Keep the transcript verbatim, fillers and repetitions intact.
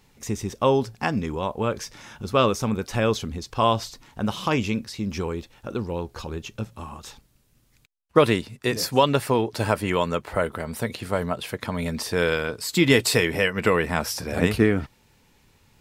is his old and new artworks, as well as some of the tales from his past and the hijinks he enjoyed at the Royal College of Art. Roddy, it's yes. wonderful to have you on the programme. Thank you very much for coming into Studio two here at Midori House today. Thank you.